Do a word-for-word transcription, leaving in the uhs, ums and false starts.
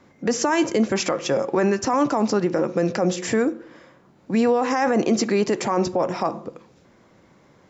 Besides infrastructure, when the town council development comes true, we will have an integrated transport hub.